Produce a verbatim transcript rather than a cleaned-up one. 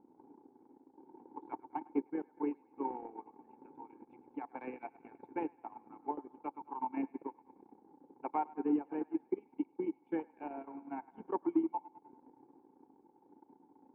Anche per questo l'organizzatore di Civicchia Pereira si aspetta un buon risultato cronometrico da parte degli atleti iscritti. Qui c'è uh, un Kipro Plimo